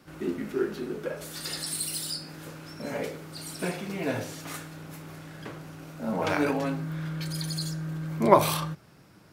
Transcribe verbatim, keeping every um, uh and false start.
Baby birds are the best. Alright, back in your nest. I want a little one. Whoa.